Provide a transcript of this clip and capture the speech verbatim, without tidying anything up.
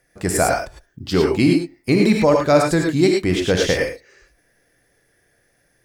के साथ, जो कि इंडी पॉडकास्टर की एक पेशकश है।